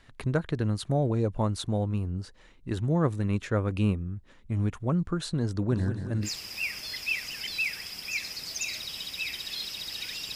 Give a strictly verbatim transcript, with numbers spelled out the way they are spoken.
conducted in a small way upon small means, is more of the nature of a game, in which one person is the winner and the